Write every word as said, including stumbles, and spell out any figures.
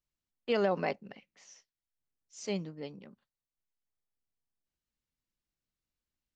Ele é o Mad Max, sem dúvida nenhuma.